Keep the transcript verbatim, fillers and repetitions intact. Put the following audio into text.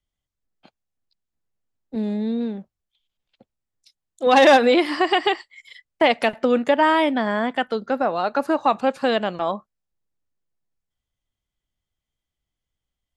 อืมไว้แบบนี้แต่การ์ตูนก็ได้นะการ์ตูนก็แบบว่าก็เพื่อความเพลิดเพลินอ่ะเนาะ